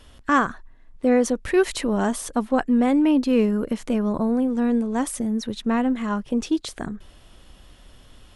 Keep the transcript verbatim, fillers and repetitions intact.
Ah, there is a proof to us of what men may do if they will only learn the lessons which Madam How can teach them.